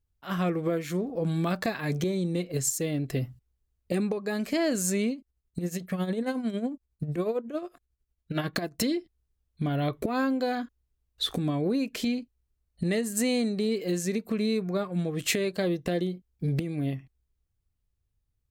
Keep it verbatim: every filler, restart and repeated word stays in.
aha rubaju omu maka againe esente. Emboga nk'ezi nizitwariramu doodo, nakati, marakwanga, sukuma wiki n'ezindi eziri kuriibwa omu bicweka bitari bimwe.